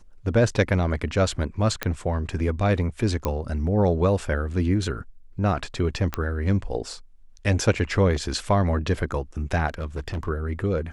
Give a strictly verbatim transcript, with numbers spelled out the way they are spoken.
The best economic adjustment must conform to the abiding physical and moral welfare of the user, not to a temporary impulse. And such a choice is far more difficult than that of the temporary good.